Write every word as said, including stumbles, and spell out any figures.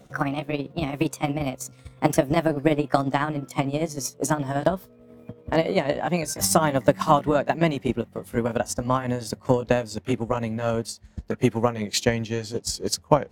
Bitcoin every, you know, every ten minutes, and to have never really gone down in ten years is, is unheard of. And it, yeah, I think it's a sign of the hard work that many people have put through, whether that's the miners, the core devs, the people running nodes, the people running exchanges. It's it's quite